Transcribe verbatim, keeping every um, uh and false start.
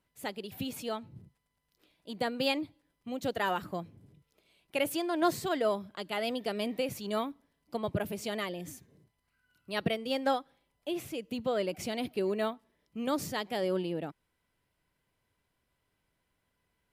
sacrificio y también mucho trabajo, creciendo no solo académicamente, sino como profesionales y aprendiendo ese tipo de lecciones que uno no saca de un libro.